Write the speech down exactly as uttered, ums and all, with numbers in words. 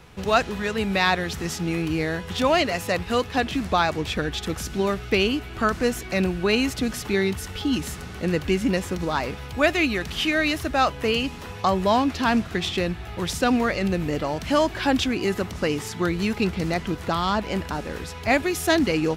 What really matters this new year? Join us at Hill Country Bible Church to explore faith, purpose, and ways to experience peace in the busyness of life. Whether you're curious about faith, a longtime Christian, or somewhere in the middle, Hill Country is a place where you can connect with God and others. Every Sunday, you'll